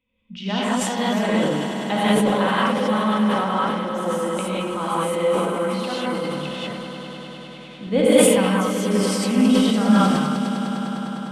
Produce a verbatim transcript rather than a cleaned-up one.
Just as early as the act of common thought imposes a positive or destructive nature. This accounts for the strange phenomenon